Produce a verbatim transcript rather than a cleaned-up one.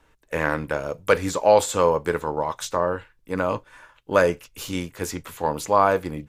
and uh, but he's also a bit of a rock star, you know, like he because he performs live and he